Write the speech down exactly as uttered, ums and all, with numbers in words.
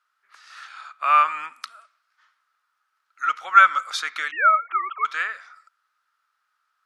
Euh, le problème, c'est qu'il y a de l'autre côté